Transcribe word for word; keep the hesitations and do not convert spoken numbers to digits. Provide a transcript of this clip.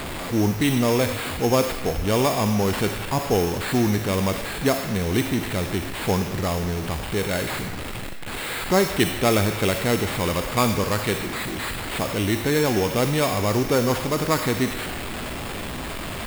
Kuun pinnalle ovat pohjalla ammoiset Apollo-suunnitelmat ja ne oli pitkälti von Braunilta peräisin. Kaikki tällä hetkellä käytössä olevat kantoraketit, siis satelliitteja ja luotaimia avaruuteen nostavat raketit,